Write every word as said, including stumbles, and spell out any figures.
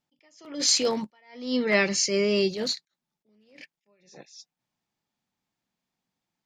La única solución para librarse de ellos: unir fuerzas.